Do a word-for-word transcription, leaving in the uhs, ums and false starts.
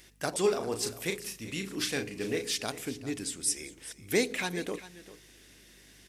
Das soll aber uns Effekt, die Bibelausstellung, die demnächst stattfindet, nicht so sehen. Wer kann ja dort